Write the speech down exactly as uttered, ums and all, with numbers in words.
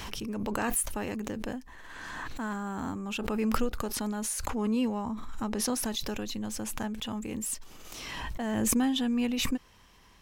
takiego bogactwa, jak gdyby. A może powiem krótko, co nas skłoniło, aby zostać tą rodziną zastępczą, więc z mężem mieliśmy